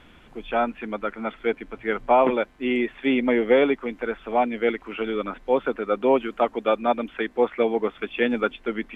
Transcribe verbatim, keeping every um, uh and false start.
kućancima, dakle naš Sveti patrijarh Pavle, i svi imaju veliko interesovanje, veliku želju da nas posjete, da dođu, tako da nadam se i posle ovog osvećenja da će to biti